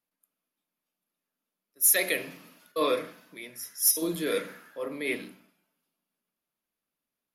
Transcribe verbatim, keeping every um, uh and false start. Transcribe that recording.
The second, "ur", means soldier or male.